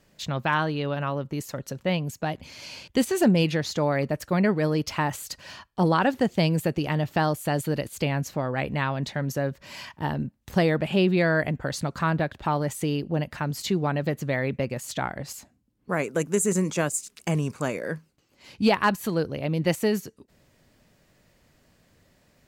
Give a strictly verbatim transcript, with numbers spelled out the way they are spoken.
value and all of these sorts of things. But this is a major story that's going to really test a lot of the things that the N F L says that it stands for right now in terms of um, player behavior and personal conduct policy when it comes to one of its very biggest stars. Right. Like, this isn't just any player. Yeah, absolutely. I mean, this is